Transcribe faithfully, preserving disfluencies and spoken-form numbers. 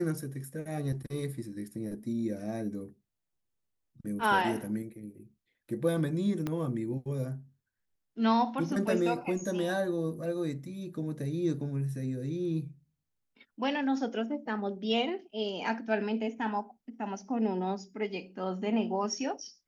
bueno, se te extraña, Tefi, se te extraña a ti, a Aldo. Me gustaría Ay, también que, que puedan venir, ¿no? A mi boda. no, por Tú supuesto cuéntame, que cuéntame sí. algo, algo de ti, cómo te ha ido, cómo les ha ido ahí. Bueno, nosotros estamos bien. Eh, actualmente estamos, estamos con unos proyectos de negocios.